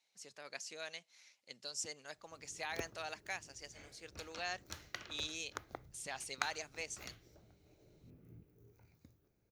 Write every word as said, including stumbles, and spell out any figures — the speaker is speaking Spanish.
ciertas ocasiones, entonces no es como que se haga en todas las casas, se hace en un cierto lugar y se hace varias veces.